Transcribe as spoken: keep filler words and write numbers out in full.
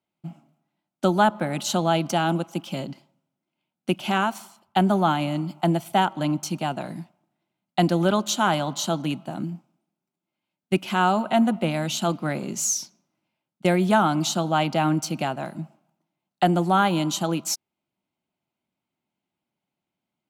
The leopard shall lie down with the kid, the calf and the lion and the fatling together, and a little child shall lead them. The cow and the bear shall graze, their young shall lie down together, and the lion shall eat